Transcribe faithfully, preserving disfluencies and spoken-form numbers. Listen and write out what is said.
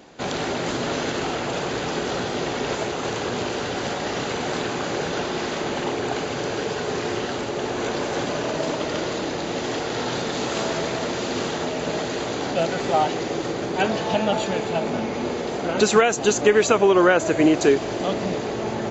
Butterfly. I'm, I'm not sure if I'm... Just rest. Just give yourself a little rest if you need to. Okay.